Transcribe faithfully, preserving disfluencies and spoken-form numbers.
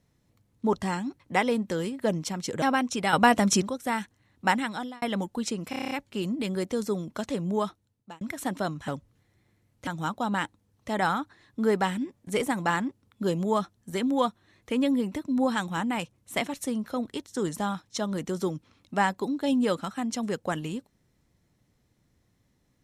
Một tháng đã lên tới gần trăm triệu đồng. Theo Ban chỉ đạo ba tám chín quốc gia, bán hàng online là một quy trình khép kín để người tiêu dùng có thể mua, bán các sản phẩm hàng hóa qua mạng. Theo đó, người bán dễ dàng bán, người mua dễ mua. Thế nhưng hình thức mua hàng hóa này sẽ phát sinh không ít rủi ro cho người tiêu dùng và cũng gây nhiều khó khăn trong việc quản lý.